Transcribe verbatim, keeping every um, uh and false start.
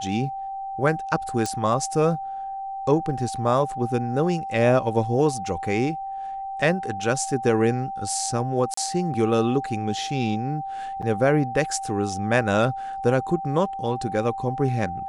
G went up to his master, opened his mouth with the knowing air of a horse jockey, and adjusted therein a somewhat singular-looking machine in a very dexterous manner that I could not altogether comprehend.